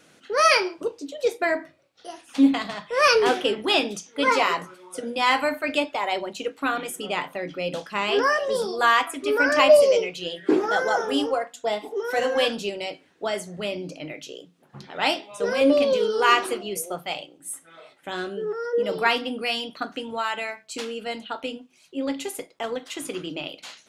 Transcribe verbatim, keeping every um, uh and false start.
Wind. What did you just burp? Yes. Okay, wind. Good wind. job. So never forget that. I want you to promise me that, third grade, okay? Mommy. There's lots of different Mommy. types of energy, Mommy. but what we worked with for the wind unit was wind energy. All right? So Mommy. wind can do lots of useful things, from you know grinding grain, pumping water, to even helping electricity electricity be made.